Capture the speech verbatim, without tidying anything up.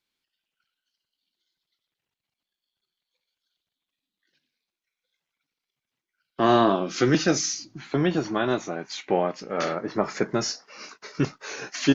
Ah, für mich ist, für mich ist meinerseits Sport. Äh, ich mache Fitness.